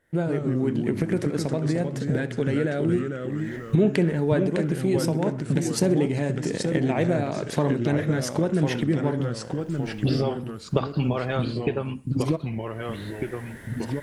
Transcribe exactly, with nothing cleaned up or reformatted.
لا لا وفكره الاصابات ديت بقت قليله قوي. ممكن هو دلوقتي في اصابات بس بسبب الاجهاد، اللعيبه اتفرمت لان احنا سكوادنا مش كبير برضه. بالظبط، ضغط المباريات كده. بالظبط.